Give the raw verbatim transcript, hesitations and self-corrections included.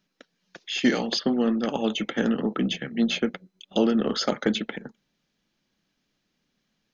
She also won the All Japan Open Championship held in Osaka, Japan.